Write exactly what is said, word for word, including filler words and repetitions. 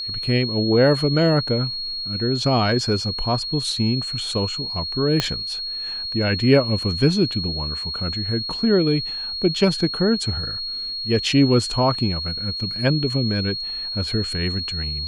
He became aware of America under his eyes as a possible scene for social operations. The idea of a visit to the wonderful country had clearly but just occurred to her, yet she was talking of it at the end of a minute as her favorite dream.